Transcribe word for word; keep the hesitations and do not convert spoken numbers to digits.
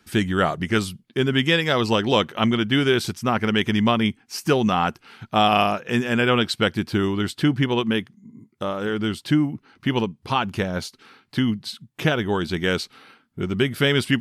figure out. Because in the beginning, I was like, look, I'm going to do this. It's not going to make any money. Still not. Uh, and, and I don't expect it to. There's two people that make, uh, there's two people that podcast, two categories, I guess. They're the big famous people